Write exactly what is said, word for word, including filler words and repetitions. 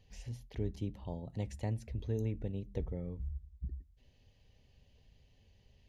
Passes through a deep hall and extends completely beneath the grove.